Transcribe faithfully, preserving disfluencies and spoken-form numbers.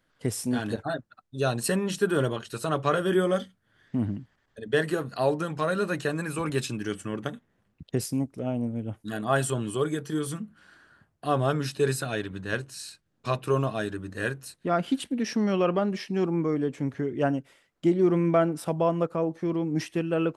Yani Kesinlikle. ha- yani senin işte de öyle bak, işte sana para veriyorlar. Hı hı. Yani belki aldığın parayla da kendini zor geçindiriyorsun orada. Kesinlikle aynen öyle. Yani ay sonunu zor getiriyorsun. Ama müşterisi ayrı bir dert. Patronu ayrı bir dert. Ya hiç mi düşünmüyorlar? Ben düşünüyorum böyle çünkü yani geliyorum ben sabahında kalkıyorum müşterilerle